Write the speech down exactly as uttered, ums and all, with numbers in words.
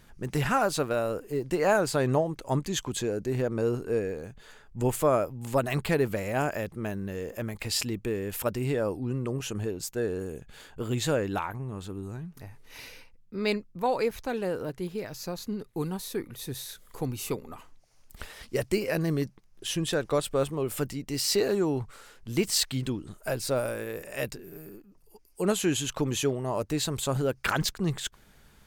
Men det har altså været, det er altså enormt omdiskuteret, det her med, øh, hvorfor, hvordan kan det være, at man, øh, at man kan slippe fra det her uden nogen som helst øh, ridser i lakken og så videre, ikke? Ja. Men hvor efterlader det her så sådan undersøgelseskommissioner? Ja, det er nemlig, synes jeg, et godt spørgsmål, fordi det ser jo lidt skidt ud. Altså, at undersøgelseskommissioner og det, som så hedder gransknings